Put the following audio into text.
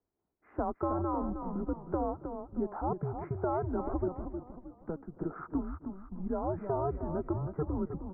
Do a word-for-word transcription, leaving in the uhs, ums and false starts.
शाकानां भवता यथापेक्षिता न भवति तत् द्रष्टुं निराशाजनकं च भवति।